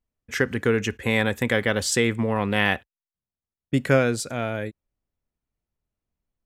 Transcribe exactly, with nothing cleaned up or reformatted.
trip to go to Japan. I think I got to save more on that because uh,